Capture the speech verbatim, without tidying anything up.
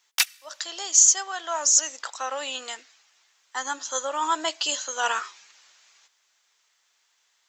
وقيلا يسawal uɛeẓẓi deg uqerruy-inem. Ad am-teḍru am wakka i teḍra.